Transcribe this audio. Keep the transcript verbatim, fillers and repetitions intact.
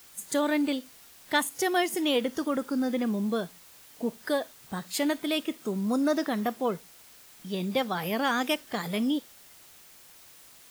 റെസ്റ്റോറന്റിൽ കസ്റ്റമേഴ്സിന് എടുത്തു കൊടുക്കുന്നതിന് മുമ്പ് കുക്ക് ഭക്ഷണത്തിലേക്ക് തുമ്മുന്നത് കണ്ടപ്പോൾ എന്റെ വയറാകെ കലങ്ങി.